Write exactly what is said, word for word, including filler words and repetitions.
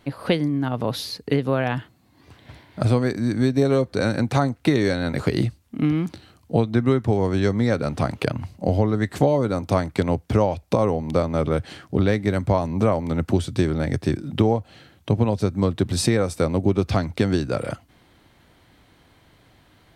energin av oss i våra... Alltså om vi, vi delar upp det. En, en tanke är ju en energi. Mm. Och det beror ju på vad vi gör med den tanken. Och håller vi kvar vid den tanken och pratar om den eller, och lägger den på andra, om den är positiv eller negativ, då, då på något sätt multipliceras den och går då tanken vidare.